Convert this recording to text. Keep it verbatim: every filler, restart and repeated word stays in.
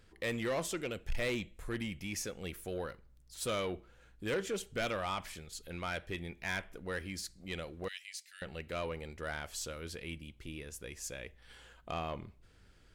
And you're also going to pay pretty decently for him. So there's just better options, in my opinion, at where he's, you know, where he's currently going in drafts. So his A D P, as they say. Um,